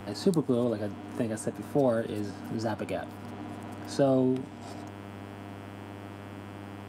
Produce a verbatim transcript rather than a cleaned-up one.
And Super Glue, like I think I said before, is Zap-A-Gap. So